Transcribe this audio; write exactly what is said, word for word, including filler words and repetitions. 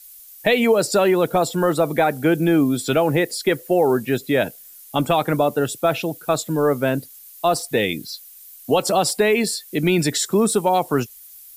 Hey, U S Cellular customers, I've got good news, so don't hit skip forward just yet. I'm talking about their special customer event, Us Days. What's Us Days? It means exclusive offers